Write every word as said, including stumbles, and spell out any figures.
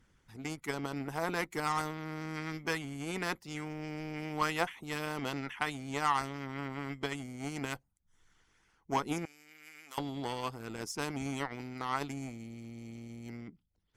يهلك من هلك عن بينة ويحيى من حي عن بينة وإن الله لسميع عليم.